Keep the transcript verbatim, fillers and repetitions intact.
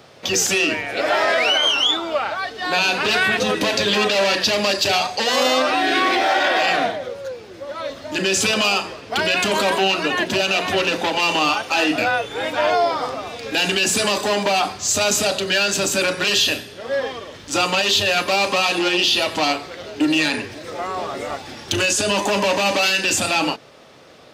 Kisii na deputy party leader wa chama cha O M. Nimesema tumetoka Bondo kupeana pole kwa mama Aida, na nimesema kwamba sasa tumeanza celebration za maisha ya baba aliyoishi hapa duniani. Tumesema kwamba baba aende salama.